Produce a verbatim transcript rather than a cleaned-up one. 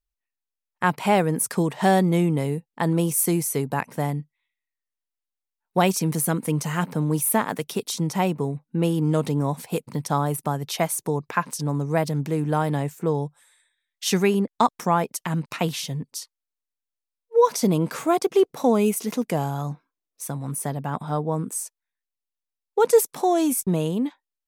Our parents called her Nunu and me Susu back then. Waiting for something to happen, we sat at the kitchen table, me nodding off, hypnotised by the chessboard pattern on the red and blue lino floor, Shireen upright and patient. "What an incredibly poised little girl," someone said about her once. "What does poised mean?"